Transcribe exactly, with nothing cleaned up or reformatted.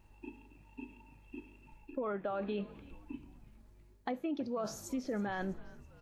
Poor doggy. I think it was Scissorman